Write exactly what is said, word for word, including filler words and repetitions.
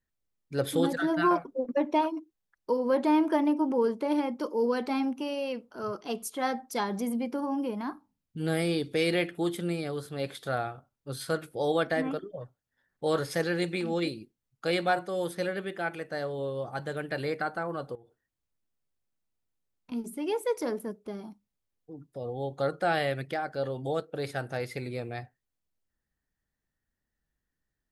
मतलब सोच रहा मतलब वो था। ओवर टाइम ओवर टाइम करने को बोलते हैं तो ओवर टाइम के एक्स्ट्रा चार्जेस भी तो होंगे ना? नहीं, पे रेट कुछ नहीं है उसमें एक्स्ट्रा। सिर्फ ओवर टाइम कर नहीं। लो और सैलरी भी वही। अच्छा। कई बार तो सैलरी भी काट लेता है वो, आधा घंटा लेट आता हूँ ना तो। ऐसे कैसे चल सकता है? पर वो करता है, मैं क्या करूँ, बहुत परेशान था इसीलिए मैं।